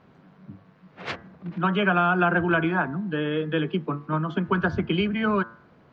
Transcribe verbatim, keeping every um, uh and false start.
no llega la, la regularidad, ¿no? de, del equipo, no, no se encuentra ese equilibrio.